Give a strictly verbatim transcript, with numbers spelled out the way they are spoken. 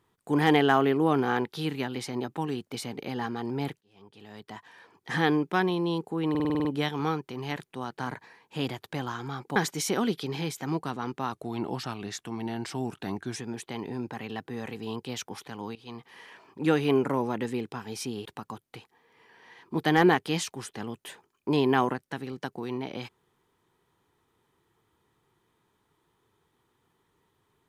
Kun hänellä oli luonaan kirjallisen ja poliittisen elämän merkkihenkilöitä, hän pani niin kuin Guermantin herttuatar heidät pelaamaan poasti. Se olikin heistä mukavampaa kuin osallistuminen suurten kysymysten ympärillä pyöriviin keskusteluihin, joihin rouva de Villeparisis pakotti. Mutta nämä keskustelut, niin naurettavilta kuin ne ehkä